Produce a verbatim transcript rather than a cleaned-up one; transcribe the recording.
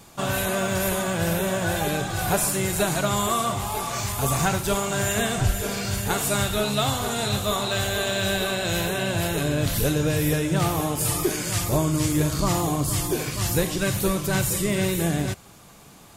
هستی زهرا از هر جانب، اسدالله الغالب، جلوه یاس بانوی خاص، ذکر تو تسکینه.